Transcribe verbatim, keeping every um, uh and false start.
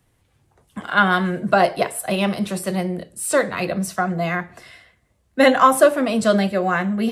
Um, but yes, I am interested in certain items from there. Then also from Angel Naked One, we